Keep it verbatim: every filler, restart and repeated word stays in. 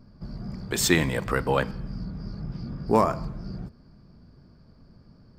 Be seeing you, pretty boy. What?